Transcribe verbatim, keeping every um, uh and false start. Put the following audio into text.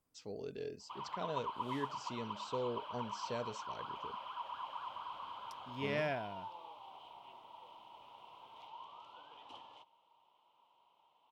successful it is. It's kind of weird to see him so unsatisfied with it. Yeah.